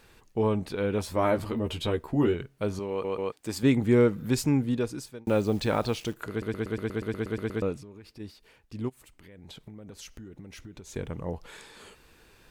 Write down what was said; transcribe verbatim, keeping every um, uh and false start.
Und äh, das war einfach immer total cool. Also deswegen, wir wissen, wie das ist, wenn da so ein Theaterstück so richtig die Luft brennt und man das spürt. Man spürt das ja dann auch.